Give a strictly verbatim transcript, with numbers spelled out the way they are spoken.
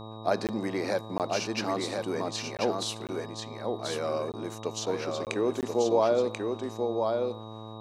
I didn't really have much I didn't chance really to do anything else. To do anything else. I uh, lived off Social I, uh, Security for a while. Security for a while.